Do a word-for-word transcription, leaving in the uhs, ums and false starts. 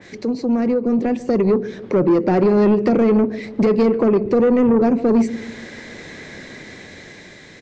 un sumario contra el serbio, propietario del terreno, ya que el colector en el lugar fue